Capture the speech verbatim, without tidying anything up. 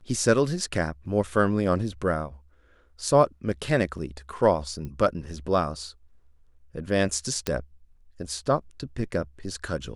He settled his cap more firmly on his brow, sought mechanically to cross and button his blouse, advanced a step, and stopped to pick up his cudgel.